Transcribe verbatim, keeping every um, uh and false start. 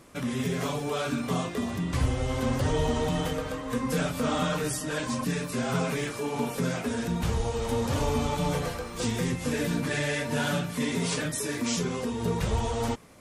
هو البطل انت فارس نجد تاريخ وفعل جيت للميدان في شمسك شروق.